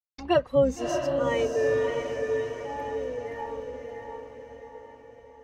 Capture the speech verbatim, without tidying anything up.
I got close this time.